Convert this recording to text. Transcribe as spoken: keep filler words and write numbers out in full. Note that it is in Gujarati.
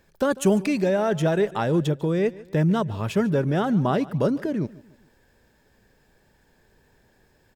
તાં ચોંકી ગયા જ્યારે આયોજકોએ તેમના ભાષણ દરમિયાન માઈક બંધ કર્યું.